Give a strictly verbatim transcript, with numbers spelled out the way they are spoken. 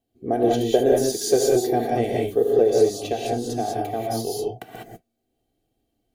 managed Bennett's successful campaign for a place in Chatham Town Council.